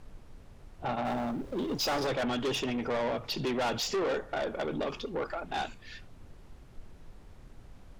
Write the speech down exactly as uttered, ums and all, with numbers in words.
Um, it sounds like I'm auditioning to grow up to be Rod Stewart. I, I would love to work on that.